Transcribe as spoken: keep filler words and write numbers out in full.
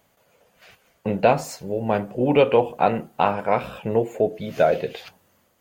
Und das, wo mein Bruder doch an Arachnophobie leidet.